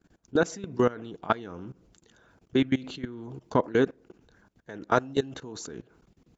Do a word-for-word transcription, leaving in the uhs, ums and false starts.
nasi briyani ayam, B B Q cutlet, and onion thosai.